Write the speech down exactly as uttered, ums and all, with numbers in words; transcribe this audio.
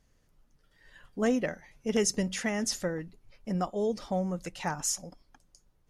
Later, it has been transferred in the old home of the castle.